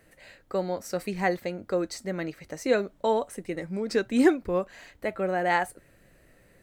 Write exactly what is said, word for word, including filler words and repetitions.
como Sophie Halfin, coach de manifestación, o si tienes mucho tiempo, te acordarás